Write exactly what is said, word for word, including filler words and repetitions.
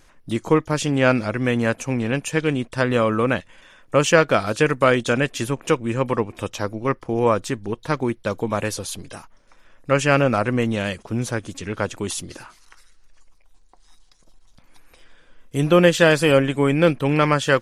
니콜 파시니안 아르메니아 총리는 최근 이탈리아 언론에 러시아가 아제르바이잔의 지속적 위협으로부터 자국을 보호하지 못하고 있다고 말했었습니다. 러시아는 아르메니아에 군사기지를 가지고 있습니다. 인도네시아에서 열리고 있는 동남아시아